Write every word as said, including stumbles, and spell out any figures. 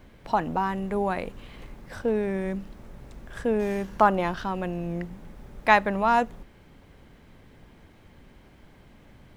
ผ่อนบ้านด้วยคือคือตอนนี้ค่ะมันกลายเป็นว่า